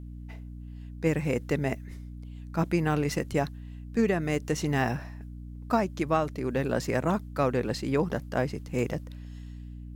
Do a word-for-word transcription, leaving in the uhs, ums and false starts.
perheettemme kapinalliset ja pyydämme, että sinä kaikki valtiudellasi ja rakkaudellasi johdattaisit heidät